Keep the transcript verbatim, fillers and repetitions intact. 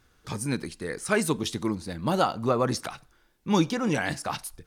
訪ねてきて催促してくるんですね。まだ具合悪いですか、もういけるんじゃないですかつって、